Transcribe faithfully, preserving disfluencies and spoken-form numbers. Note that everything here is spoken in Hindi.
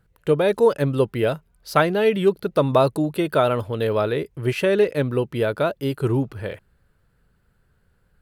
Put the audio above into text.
टोबैको एंब्लोपिया साइनाइड युक्त तंबाकू के कारण होने वाले विषैले एंब्लोपिया का एक रूप है।